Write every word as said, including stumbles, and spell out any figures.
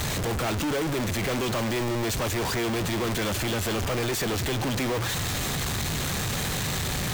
poca altura, identificando también un espacio geométrico entre las filas de los paneles en los que el cultivo